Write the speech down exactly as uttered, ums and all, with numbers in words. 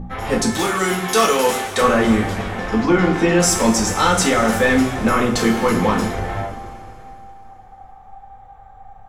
Head to blue room dot org dot a u. The Blue Room Theatre sponsors R T R F M ninety-two point one.